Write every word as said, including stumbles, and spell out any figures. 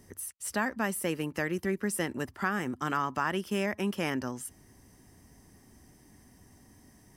Start by saving thirty-three percent with Prime on all body care and candles.